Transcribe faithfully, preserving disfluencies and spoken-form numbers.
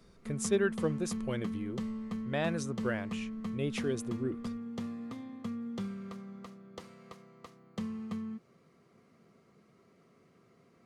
Considered from this point of view, man is the branch, nature is the root.